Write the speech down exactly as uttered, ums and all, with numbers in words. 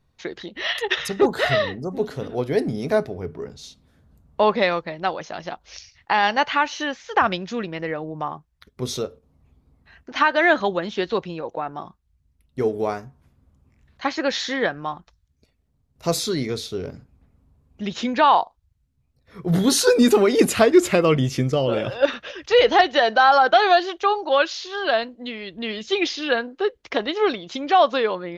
水平。这不可能，这不可能。我觉得你应该不会不认识。OK OK，那我想想，呃，那他是四大名著里面的人物吗？不是。那他跟任何文学作品有关吗？有关。他是个诗人吗？他是一个诗人。李清照。不是，你怎么一猜就猜到李清照了呀？呃、这也太简单了，当然是中国诗人，女女性诗人，这肯定就是李清照最有名。